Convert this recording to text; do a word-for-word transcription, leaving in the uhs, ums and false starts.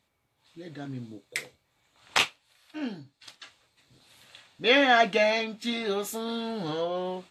Let me moko. Me again, Chilson.